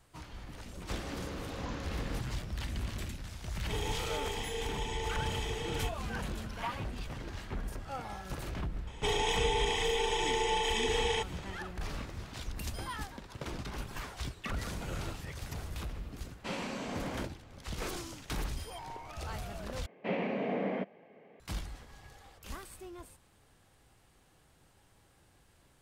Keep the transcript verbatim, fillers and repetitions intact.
Casting a